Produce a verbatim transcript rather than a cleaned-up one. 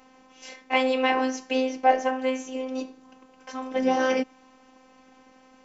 I need my own space, but sometimes you need company.